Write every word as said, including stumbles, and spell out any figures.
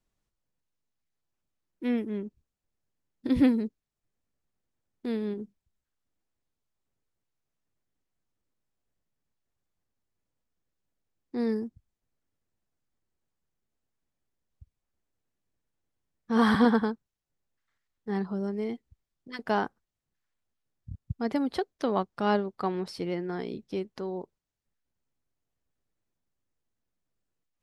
うんうん。うんうん。うん。あはは。なるほどね。なんか、まあでもちょっとわかるかもしれないけど、